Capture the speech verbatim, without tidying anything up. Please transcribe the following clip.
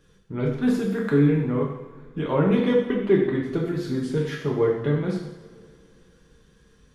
Not specifically, no. You only get bit the good stuff is researched for what time is.